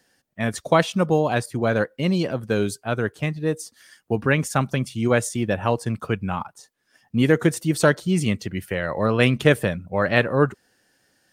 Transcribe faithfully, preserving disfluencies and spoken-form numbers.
And it's questionable as to whether any of those other candidates will bring something to U S C that Helton could not. Neither could Steve Sarkisian, to be fair, or Lane Kiffin, or Ed Erd.